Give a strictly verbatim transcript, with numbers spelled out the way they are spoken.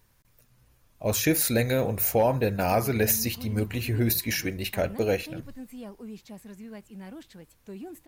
Aus Schiffslänge und Form der Nase lässt sich die mögliche Höchstgeschwindigkeit berechnen.